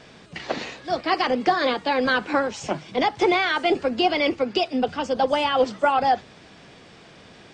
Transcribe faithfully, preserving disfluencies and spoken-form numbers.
Look, I got a gun out there in my purse. And up to now, I've been forgiven and forgetting because of the way I was brought up.